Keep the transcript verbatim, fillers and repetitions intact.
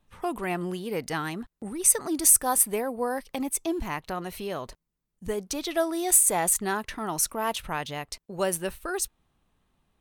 program lead at Dime, recently discussed their work and its impact on the field. The Digitally Assessed Nocturnal Scratch Project was the first